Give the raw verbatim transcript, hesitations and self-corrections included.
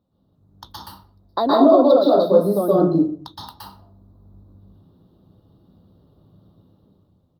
I no go church for dis Sunday.